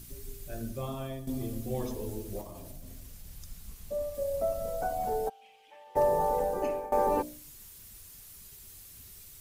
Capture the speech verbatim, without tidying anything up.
and thine immortal one.